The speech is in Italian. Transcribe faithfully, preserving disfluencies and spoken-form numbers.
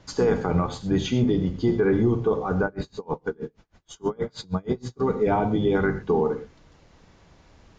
Stefanos decide di chiedere aiuto ad Aristotele, suo ex maestro e abile rettore.